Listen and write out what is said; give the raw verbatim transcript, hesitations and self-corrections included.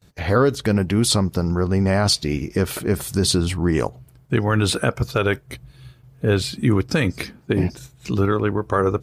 Herod's going to do something really nasty if if this is real. They weren't as apathetic as you would think. They literally were part of the